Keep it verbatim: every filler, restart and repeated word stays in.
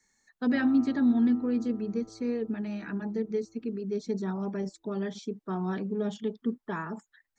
তবে আমি যেটা মনে করি যে বিদেশে মানে আমাদের দেশ থেকে বিদেশে যাওয়া বা স্কলারশিপ পাওয়া এগুলো আসলে একটু টাফ।